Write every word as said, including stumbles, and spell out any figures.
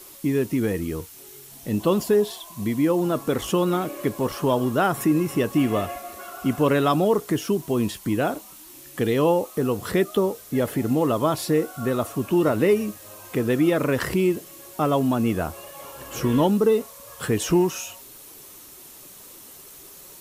y de Tiberio. Entonces vivió una persona que por su audaz iniciativa y por el amor que supo inspirar, creó el objeto y afirmó la base de la futura ley que debía regir a la humanidad. Su nombre, Jesús